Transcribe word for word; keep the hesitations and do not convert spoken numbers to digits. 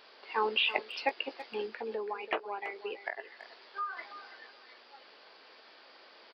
Township took its name from the Whitewater River.